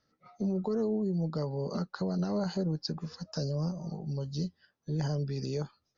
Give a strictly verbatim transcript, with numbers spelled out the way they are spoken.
Umugore w'uyu mugabo akaba nawe aherutse gufatanwa urumogi rwihambiriyeho.